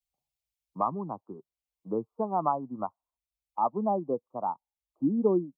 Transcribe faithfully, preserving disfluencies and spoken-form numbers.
まもなく列車が参ります。危ないですから黄色い